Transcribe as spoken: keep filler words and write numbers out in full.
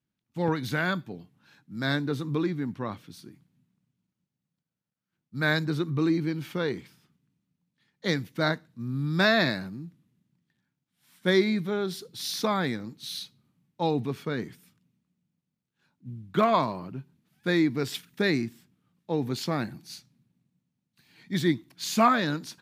For example, man doesn't believe in prophecy. Man doesn't believe in faith. In fact, man favors science over faith. God favors faith over science. You see, science